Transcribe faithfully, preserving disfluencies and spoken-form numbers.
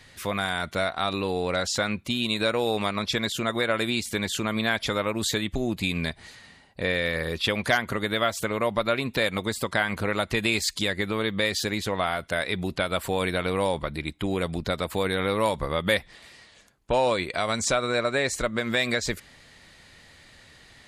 Allora, Santini da Roma, non c'è nessuna guerra alle viste, nessuna minaccia dalla Russia di Putin, eh, c'è un cancro che devasta l'Europa dall'interno, questo cancro è la tedeschia che dovrebbe essere isolata e buttata fuori dall'Europa, addirittura buttata fuori dall'Europa, vabbè. Poi, avanzata della destra, ben venga se...